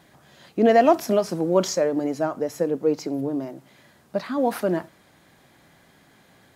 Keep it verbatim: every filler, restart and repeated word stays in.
You know, there are lots and lots of award ceremonies out there celebrating women, but how often